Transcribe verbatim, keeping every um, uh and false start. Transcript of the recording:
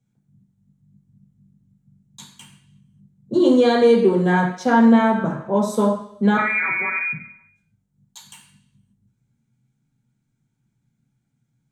Ịnyịnya na-edo na-acha na-agba ọsọ n'akụkụ.